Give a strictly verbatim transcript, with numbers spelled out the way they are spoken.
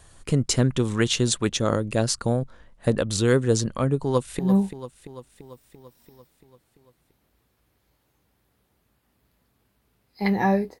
Contempt of Riches, which R. Gascon had observed as an article of philosophy. En uit.